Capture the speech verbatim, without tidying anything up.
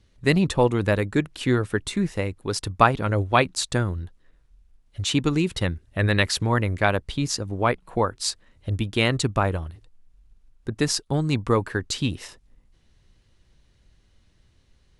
Then he told her that a good cure for toothache was to bite on a white stone. And she believed him, and the next morning got a piece of white quartz and began to bite on it. But this only broke her teeth.